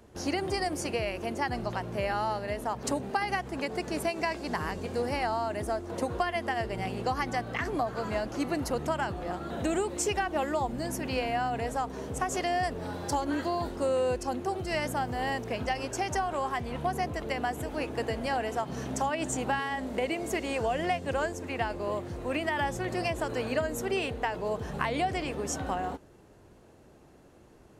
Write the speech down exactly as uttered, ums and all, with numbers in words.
기름진 음식에 괜찮은 것 같아요. 그래서 족발 같은 게 특히 생각이 나기도 해요. 그래서 족발에다가 그냥 이거 한 잔 딱 먹으면 기분 좋더라고요. 누룩취가 별로 없는 술이에요. 그래서 사실은 전국 그 전통주에서는 굉장히 최저로 한 일 퍼센트대만 쓰고 있거든요. 그래서 저희 집안 내림술이 원래 그런 술이라고, 우리나라 술 중에서도 이런 술이 있다고 알려드리고 싶어요.